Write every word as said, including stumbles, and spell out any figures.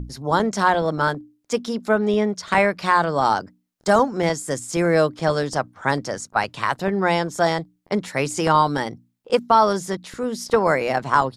Just one title a month to keep from the entire catalog. Don't miss The Serial Killer's Apprentice by Katherine Ramsland and Tracy Ullman. It follows the true story of how